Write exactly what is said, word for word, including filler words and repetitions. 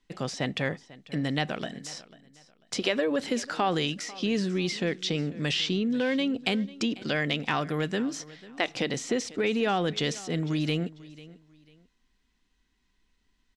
Center in the Netherlands. Together with his colleagues, he is researching machine learning and deep learning algorithms that could assist radiologists in reading